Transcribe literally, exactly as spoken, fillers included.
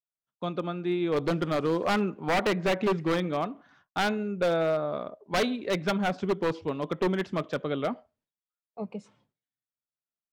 కొంతమంది వద్దంటున్నారు. And what exactly is going on and why exam has to be postpone? ఒక two minutes మాకు చెప్పగలరా? Okay sir.